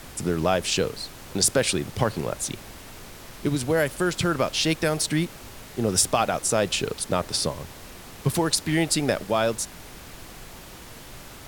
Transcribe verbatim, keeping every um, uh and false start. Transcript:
of their live shows, and especially the parking lot scene. It was where I first heard about Shakedown Street, you know, the spot outside shows, not the song. Before experiencing that wild